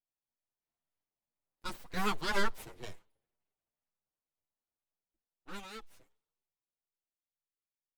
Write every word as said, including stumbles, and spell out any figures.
I forgot what option here. What option?